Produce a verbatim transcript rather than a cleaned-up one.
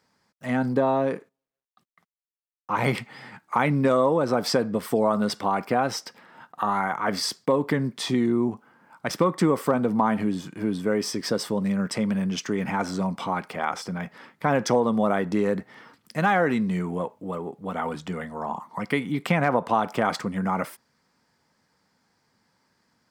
And uh, I I know, as I've said before on this podcast, uh, I've spoken to I spoke to a friend of mine who's who's very successful in the entertainment industry and has his own podcast, and I kind of told him what I did, and I already knew what what what I was doing wrong. Like, you can't have a podcast when you're not a